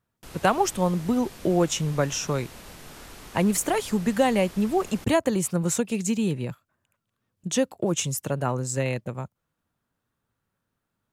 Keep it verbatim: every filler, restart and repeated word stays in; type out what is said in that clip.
потому что он был очень большой. Они в страхе убегали от него и прятались на высоких деревьях. Джек очень страдал из-за этого.